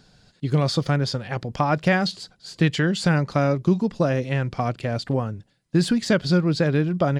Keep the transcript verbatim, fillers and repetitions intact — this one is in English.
You can also find us on Apple Podcasts, Stitcher, SoundCloud, Google Play, and Podcast One. This week's episode was edited by Nicole